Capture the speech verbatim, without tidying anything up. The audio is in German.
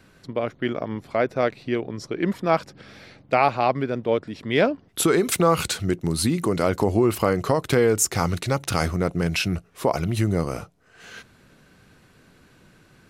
Zum Beispiel am Freitag hier unsere Impfnacht. Da haben wir dann deutlich mehr. Zur Impfnacht mit Musik und alkoholfreien Cocktails kamen knapp dreihundert Menschen, vor allem Jüngere.